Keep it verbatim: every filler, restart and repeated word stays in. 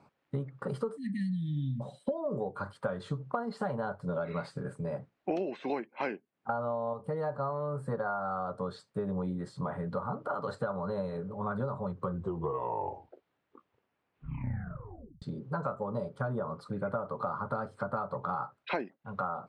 一回、一つだけ本を書きたい、出版したいなっていうのがありましてですね。おお、すごい。はい。あの、キャリアカウンセラーとしてでもいいですし、まあ、ヘッドハンターとしてはもうね、同じような本いっぱい出てるから。なんかこうね、キャリアの作り方とか、働き方とか、はい。なんか、